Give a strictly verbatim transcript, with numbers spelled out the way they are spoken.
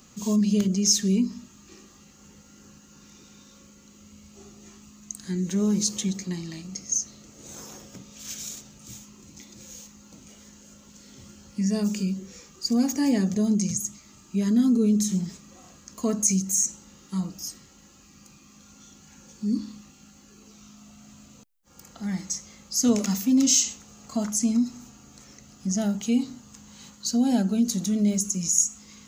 Come here this way and draw a straight line like this. Is that okay? So after you have done this, you are now going to cut it out. Hmm? Alright, so I finished cutting. Is that okay? So what you are going to do next is